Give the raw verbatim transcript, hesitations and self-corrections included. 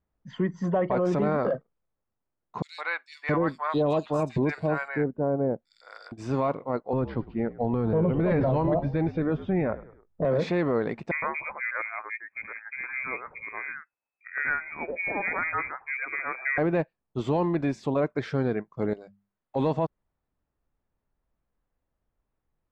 Suits izlerken öyle Baksana değildi de. Kore diye Kore bakma. diye bakma. Blue House diye bir tane dizi var. Bak o da çok iyi. Onu öneririm. Bir de zombi dizilerini seviyorsun ya. Evet. Şey böyle iki tane. Ya bir de zombi dizisi olarak da şöyle önereyim Kore'de. Olaf